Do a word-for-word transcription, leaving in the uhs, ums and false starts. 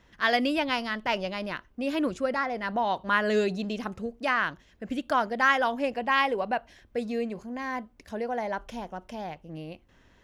อะไรนี่ยังไงงานแต่งยังไงเนี่ยนี่ให้หนูช่วยได้เลยนะบอกมาเลยยินดีทำทุกอย่างเป็นพิธีกรก็ได้ร้องเพลงก็ได้หรือว่าแบบไปยืนอยู่ข้างหน้าเขาเรียกว่าอะไรรับแขกรับแขกอย่างงี้